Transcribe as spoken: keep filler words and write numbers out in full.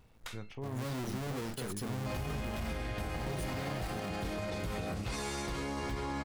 Zacząłem... Zacząłem...